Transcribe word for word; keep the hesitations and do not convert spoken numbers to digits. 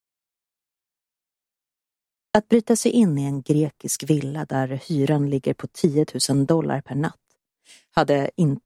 Att bryta sig in i en grekisk villa där hyran ligger på tio tusen dollar per natt hade inte